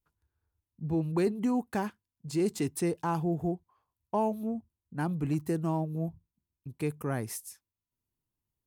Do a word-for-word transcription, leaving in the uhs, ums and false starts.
bụ mgbe ndị ụka ji echeta ahụhụ, ọnwụ na mbilite n'ọnwụ nke Kraịst.